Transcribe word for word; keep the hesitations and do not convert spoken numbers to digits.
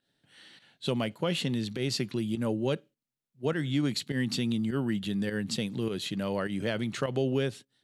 So my question is basically, you know, what what are you experiencing in your region there in Saint Louis? You know, are you having trouble with